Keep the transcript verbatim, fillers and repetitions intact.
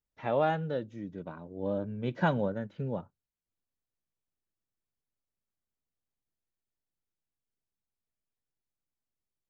台湾的剧对吧？我没看过，但听过。